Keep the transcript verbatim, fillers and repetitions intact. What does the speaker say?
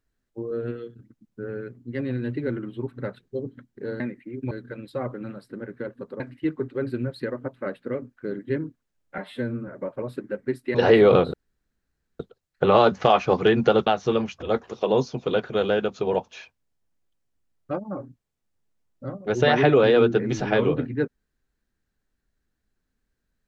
وجاني النتيجة للظروف بتاعت الشغل يعني فيه، كان صعب إن أنا أستمر فيها الفترة كتير. كنت بلزم نفسي أروح أدفع اشتراك الجيم عشان أبقى خلاص اتدبست يعني ايوه، وخلاص. اللي هو ادفع شهرين ثلاثة على السلم اشتركت خلاص، وفي الاخر الاقي نفسي ما رحتش. آه آه بس هي وبعدين حلوه، هي ال- بتدبيسه العروض حلوه يعني. الجديدة